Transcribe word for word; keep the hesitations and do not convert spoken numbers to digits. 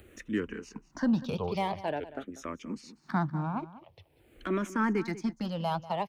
etkiliyor diyorsunuz. Tabii ki etkileyen taraf. İnsan Jones. Hı hı. Ama sadece tek belirleyen taraf